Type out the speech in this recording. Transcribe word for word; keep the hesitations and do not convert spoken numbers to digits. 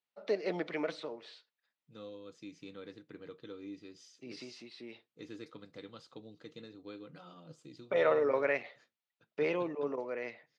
te- en mi primer Souls. No, sí, sí, no eres el primero que lo dices. Sí, sí, Es, sí, sí. ese es el comentario más común que tiene ese juego. No, estoy Pero lo sufriendo. logré, pero lo logré.